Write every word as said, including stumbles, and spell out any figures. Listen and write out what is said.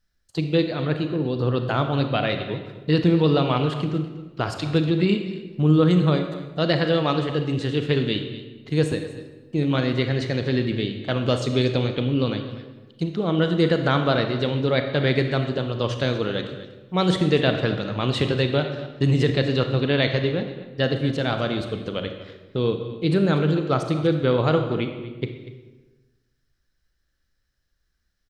Plastic bag আমরা কি করব, ধরো দাম অনেক বাড়াই দিব। এই যে তুমি বললাম, মানুষ কিন্তু প্লাস্টিক ব্যাগ যদি মূল্যহীন হয়, তাহলে দেখা যাবে মানুষ এটা দিন শেষে ফেলবেই। ঠিক আছে, কি- মানে যেখানে সেখানে ফেলে দিবেই, কারণ প্লাস্টিক ব্যাগের তেমন একটা মূল্য নাই। কিন্তু আমরা যদি এটার দাম বাড়াই দিই, যেমন ধরো একটা ব্যাগের দাম যদি আমরা দশ টাকা করে রাখি, মানুষ কিন্তু এটা আর ফেলবে না। মানুষ এটা দেখবা যে নিজের কাছে যত্ন করে রেখে দিবে, যাতে ফিউচারে আবার ইউজ করতে পারে। তো এই জন্য আমরা যদি প্লাস্টিক ব্যাগ ব্যবহারও করি,